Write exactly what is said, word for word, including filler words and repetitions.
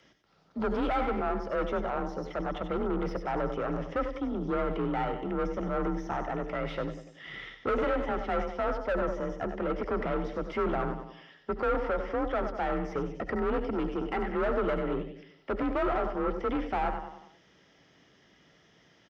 The D I demands urgent answers from Matlabeng municipality on the fifteen-year delay in Western Holdings site allocation. Residents have faced false promises and political games for too long. We call for full transparency, a community meeting and real delivery. The people of Ward thirty-five